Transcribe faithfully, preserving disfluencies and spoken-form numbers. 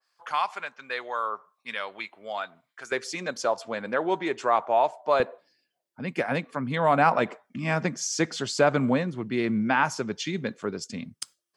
confident than they were, you know, week one, because they've seen themselves win, and there will be a drop off. But I think, I think from here on out, like, yeah, I think six or seven wins would be a massive achievement for this team.